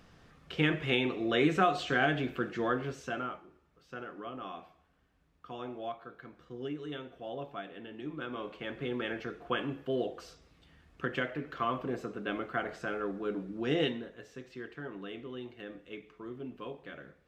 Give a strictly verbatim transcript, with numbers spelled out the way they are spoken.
campaign lays out strategy for Georgia's Senate, Senate runoff, calling Walker completely unqualified. In a new memo, campaign manager Quentin Fulks projected confidence that the Democratic senator would win a six-year term, labeling him a proven vote-getter.